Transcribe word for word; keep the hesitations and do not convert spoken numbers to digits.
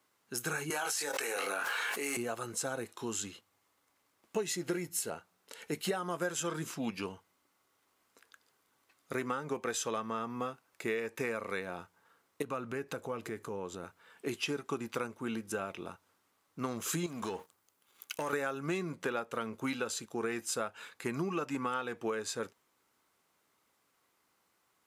sdraiarsi a terra e avanzare così. Poi si drizza e chiama verso il rifugio. Rimango presso la mamma, che è terrea, e balbetta qualche cosa, e cerco di tranquillizzarla. Non fingo. Ho realmente la tranquilla sicurezza che nulla di male può essere